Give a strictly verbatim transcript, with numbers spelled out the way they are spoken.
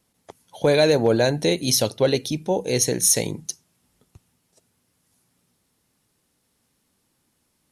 Juega de volante y su actual equipo es el St.